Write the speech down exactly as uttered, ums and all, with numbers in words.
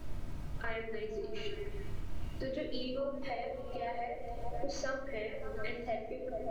Ionization. तो जो ego है क्या है, वो सब है एंड हैप्पी